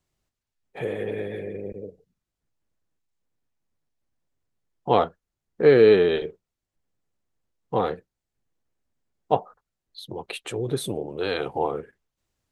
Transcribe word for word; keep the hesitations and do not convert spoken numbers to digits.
へえ。はい。ええ。はい。あ、まあ、貴重ですもんね。はい。